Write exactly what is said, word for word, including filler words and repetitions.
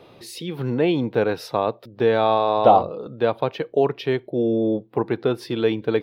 Siv neinteresat de a, da. de a face orice cu proprietățile intelectuale